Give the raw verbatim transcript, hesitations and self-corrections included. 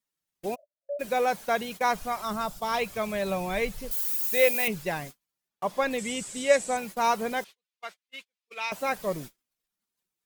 कोन गलत तरीकासँ अहाँ पाइ कमेलहुँ अछि से नहि जानि अपन वित्तीय संसाधनक उत्पत्तिक खुलासा करू।